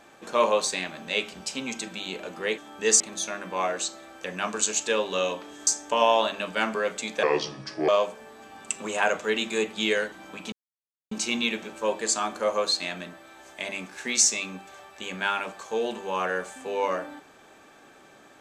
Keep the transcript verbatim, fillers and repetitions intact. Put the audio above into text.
coho salmon. They continue to be a great this concern of ours. Their numbers are still low. This fall in November of two thousand twelve, we had a pretty good year. We continue to focus on coho salmon and increasing the amount of cold water for